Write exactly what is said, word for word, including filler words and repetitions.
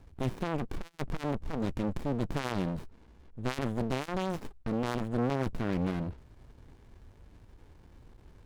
they seem to prey upon the public in two battalions, that of the dandies and that of the military men.